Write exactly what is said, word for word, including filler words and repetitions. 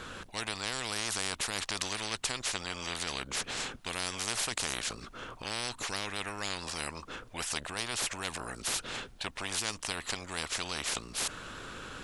Ordinarily, they attracted little attention in the village, but on this occasion, all crowded around them with the greatest reverence to present their congratulations.